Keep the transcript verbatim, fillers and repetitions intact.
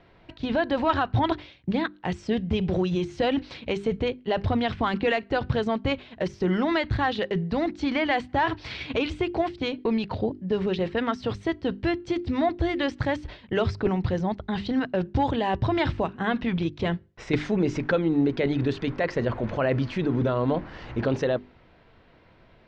qui va devoir apprendre eh bien, à se débrouiller seul. Et c'était la première fois hein, que l'acteur présentait ce long métrage dont il est la star. Et il s'est confié au micro de Vosges F M hein, sur cette petite montée de stress lorsque l'on présente un film pour la première fois à un public. C'est fou, mais c'est comme une mécanique de spectacle, c'est-à-dire qu'on prend l'habitude au bout d'un moment. Et quand c'est la